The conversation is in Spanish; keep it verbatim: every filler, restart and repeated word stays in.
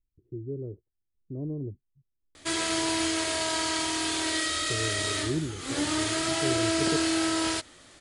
Sí, yo las... No, no, no. Terrible.